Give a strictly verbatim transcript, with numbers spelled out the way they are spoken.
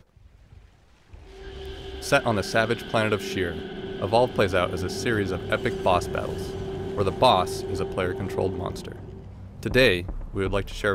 Set on the savage planet of Sheer, Evolve plays out as a series of epic boss battles, where the boss is a player-controlled monster. Today, we would like to share